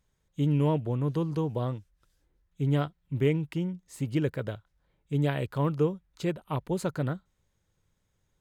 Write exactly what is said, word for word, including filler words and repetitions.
ᱤᱧ ᱱᱚᱶᱟ ᱵᱚᱱᱚᱫᱚᱞ ᱫᱚ ᱵᱟᱝ ! ᱤᱧᱟᱜ ᱵᱮᱝᱠ ᱤᱧ ᱥᱤᱜᱤᱞ ᱟᱠᱟᱫᱟ ᱾ ᱤᱧᱟᱜ ᱮᱠᱟᱣᱩᱱᱴ ᱫᱚ ᱪᱮᱫ ᱟᱯᱳᱥ ᱟᱠᱟᱱᱟ ?